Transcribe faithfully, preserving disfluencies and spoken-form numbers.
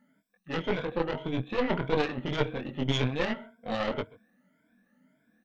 Я сегодня хотел бы обсудить тему, которая интересна и тебе, и мне. Это